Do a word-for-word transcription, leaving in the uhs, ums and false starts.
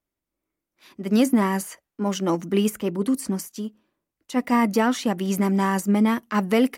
Dnes nás, možno v blízkej budúcnosti, čaká ďalšia významná zmena a veľká